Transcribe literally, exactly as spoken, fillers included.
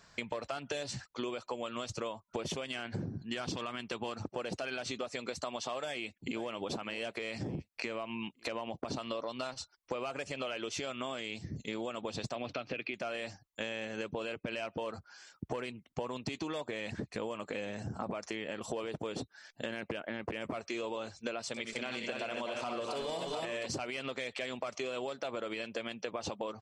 importantes. Clubes como el nuestro pues sueñan ya solamente por, por estar en la situación que estamos ahora y, y bueno, pues a medida que, que, van, que vamos pasando rondas, pues va creciendo la ilusión, ¿no? Y, y bueno, pues estamos tan cerquita de, eh, de poder pelear por, por, por un título que, que bueno, que a partir del jueves, pues en el, en el primer partido pues, de la semifinal intentaremos dejarlo todo, eh, sabiendo que, que hay un partido de vuelta, pero evidentemente pasa por,